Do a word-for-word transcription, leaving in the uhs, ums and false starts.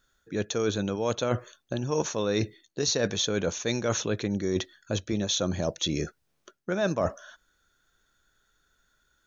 your toes in the water, then hopefully this episode of Finger Flicking Good has been of some help to you. Remember,